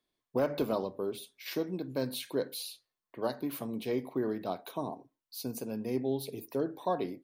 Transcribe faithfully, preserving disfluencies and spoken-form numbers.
Web developers shouldn't embed scripts directly from jQuery dot com since it enables a third party